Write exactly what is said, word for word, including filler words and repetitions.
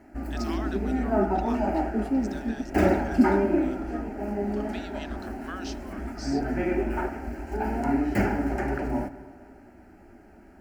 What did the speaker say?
It's harder when you're on the block. It's that, it's that you have to be. For me, being a commercial artist,